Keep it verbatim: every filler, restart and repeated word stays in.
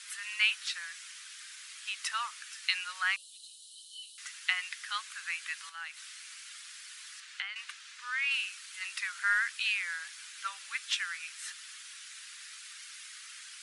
In nature, he talked in the language and cultivated life, and breathed into her ear the witcheries